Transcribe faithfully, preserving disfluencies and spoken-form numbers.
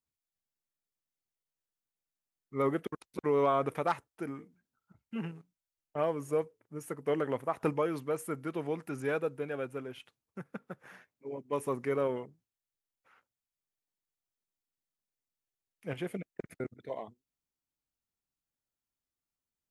لو جبت بروسيسور وبعد فتحت ال... اه بالظبط، لسه كنت اقول لك لو فتحت البايوس بس اديته فولت زياده الدنيا بقت زي القشطه. هو اتبسط كده و... انا شايف ان بتقع.